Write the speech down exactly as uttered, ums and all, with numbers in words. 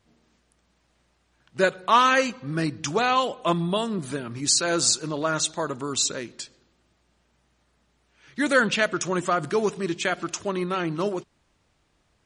that I may dwell among them, he says in the last part of verse eight. You're there in chapter twenty-five. Go with me to chapter twenty-nine. Know what